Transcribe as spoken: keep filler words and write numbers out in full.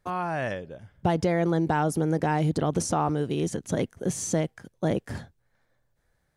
God. By Darren Lynn Bousman, the guy who did all the Saw movies. It's like the sick, like